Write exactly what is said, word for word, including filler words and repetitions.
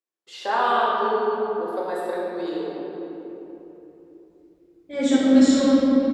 Puxado, ou foi mais tranquilo? É, já começou.